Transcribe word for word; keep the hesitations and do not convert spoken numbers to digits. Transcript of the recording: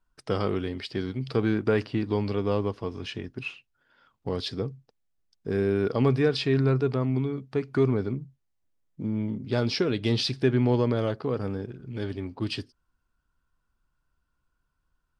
Daha öyleymiş diye duydum. Tabii belki Londra daha da fazla şeydir o açıdan. Ee, ama diğer şehirlerde ben bunu pek görmedim. Hmm, Yani şöyle gençlikte bir moda merakı var hani ne bileyim Gucci.